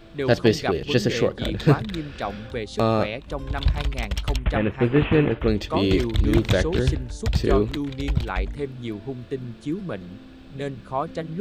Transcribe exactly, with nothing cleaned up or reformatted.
That's basically it. It's just a shortcut. uh, and its position is going to be move vector two.